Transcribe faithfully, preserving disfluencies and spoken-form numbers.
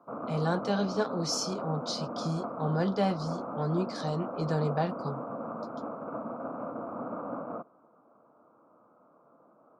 Elle intervient aussi en Tchéquie, en Moldavie, en Ukraine et dans les Balkans.